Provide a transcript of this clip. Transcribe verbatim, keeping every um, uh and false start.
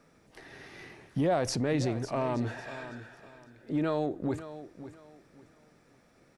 Yeah, it's amazing. Yeah, it's amazing. Um, um, you know, with